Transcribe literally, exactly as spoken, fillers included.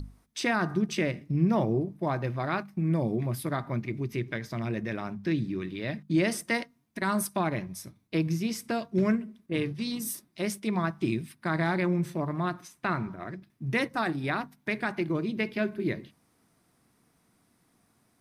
Ce aduce nou, cu adevărat nou, măsura contribuției personale de la întâi iulie, este transparență. Există un eviz estimativ care are un format standard detaliat pe categorii de cheltuieli.